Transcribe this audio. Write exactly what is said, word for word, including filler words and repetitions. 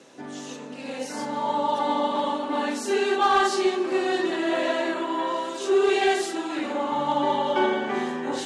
주께서 말씀하신 그대로 주 예수여